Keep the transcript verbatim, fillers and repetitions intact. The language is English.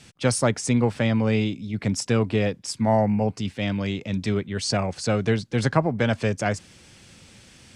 just like single family, you can still get small multifamily and do it yourself. So there's there's a couple benefits I